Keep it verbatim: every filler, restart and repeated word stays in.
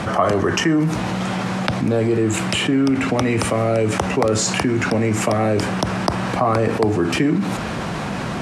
pi over two, negative two twenty-five plus two twenty-five pi over two.